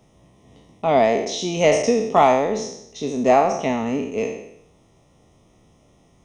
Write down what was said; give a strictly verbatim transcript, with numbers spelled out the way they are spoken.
All right, she has two priors. She's in Dallas County. It,